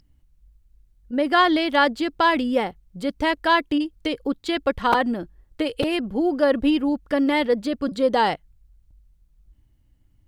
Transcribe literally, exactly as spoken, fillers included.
मेघालय राज्य प्हाड़ी ऐ जित्थै घाटी ते उच्चे पठार न, ते एह् भूगर्भी रूप कन्नै रज्जे पुज्जे दा ऐ।